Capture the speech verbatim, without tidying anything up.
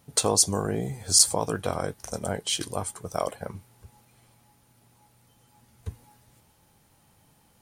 Tells Marie his father died the night she left without him.